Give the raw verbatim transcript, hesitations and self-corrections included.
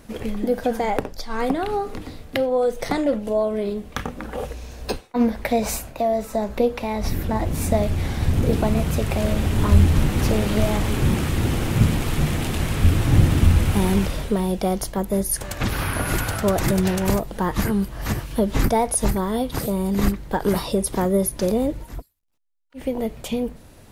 Because at China, it was kind of boring. Um, because there was a big ass flood, so we wanted to go um, to here. And my dad's brothers fought in the war, but um, my dad survived, and but my, his brothers didn't. Even the tent